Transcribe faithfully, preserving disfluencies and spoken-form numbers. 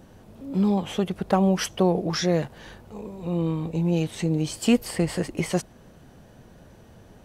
Но судя по тому, что уже имеются инвестиции и со